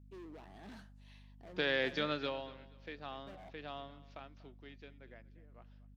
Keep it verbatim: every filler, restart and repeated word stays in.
去玩啊。对，就那种非常非常返璞归真的感觉吧。